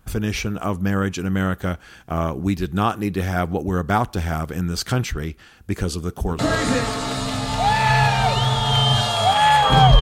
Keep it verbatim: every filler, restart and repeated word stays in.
definition of marriage in America, uh, we did not need to have what we're about to have in this country because of the court.